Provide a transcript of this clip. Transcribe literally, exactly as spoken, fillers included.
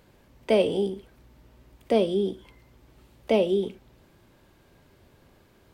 tỷ tỷ tỷ